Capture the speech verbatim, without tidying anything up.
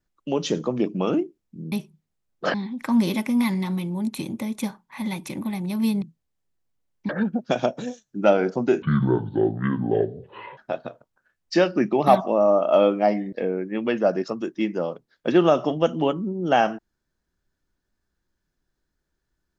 muốn chuyển công việc mới. Ừ. À, có nghĩ ra cái ngành nào mình muốn chuyển tới chưa? Hay là chuyển qua làm giáo viên? Giờ không tự Đi làm giáo viên lắm. trước thì cũng học Ờ, ờ, ở ngành ờ, nhưng bây giờ thì không tự tin rồi. Nói chung là cũng vẫn muốn làm